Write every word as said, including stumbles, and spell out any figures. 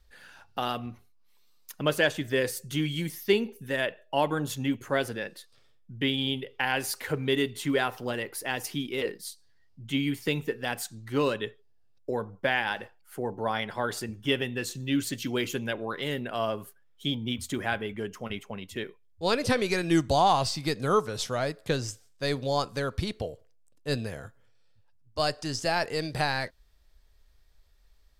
Um, I must ask you this. Do you think that Auburn's new president, being as committed to athletics as he is, do you think that that's good or bad for Bryan Harsin, given this new situation that we're in of he needs to have a good twenty twenty-two? Well, anytime you get a new boss, you get nervous, right? Because they want their people in there. But does that impact